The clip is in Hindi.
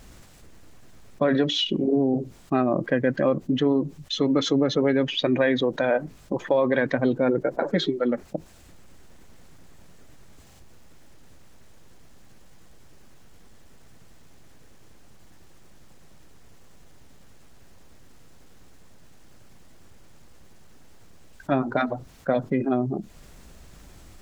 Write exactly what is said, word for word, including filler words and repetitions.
और जब सु- वो, हाँ क्या कहते हैं, और जो सुबह सुबह सुबह जब सनराइज होता है, वो फॉग रहता है हल्का हल्का, काफी सुंदर लगता है। हाँ का, काफी, हाँ हाँ।